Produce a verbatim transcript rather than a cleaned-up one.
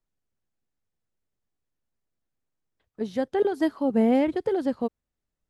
Pues yo te los dejo ver, yo te los dejo.